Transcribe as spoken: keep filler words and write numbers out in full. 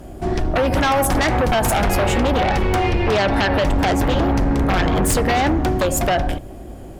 Or you can always connect with us on social media. We are Park Ridge Presby on Instagram, Facebook,